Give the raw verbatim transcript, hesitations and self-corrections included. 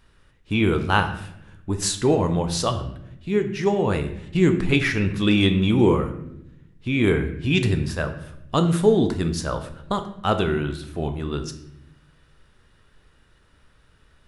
Here laugh, with storm or sun, here joy, here patiently endure. Here heed himself, unfold himself, not others' formulas.